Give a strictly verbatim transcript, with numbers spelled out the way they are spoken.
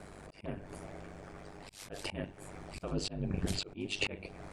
tenth, a tenth of a centimeter. So each tick